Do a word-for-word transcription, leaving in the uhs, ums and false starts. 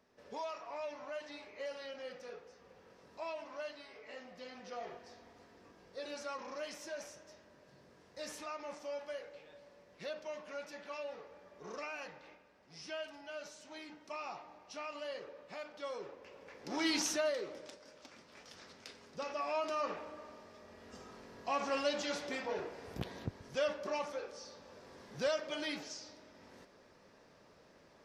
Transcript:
who are already alienated, already endangered. It is a racist, Islamophobic, hypocritical rag. Je ne suis pas Charlie Hebdo. We say that the honor of religious people, their prophets, their beliefs,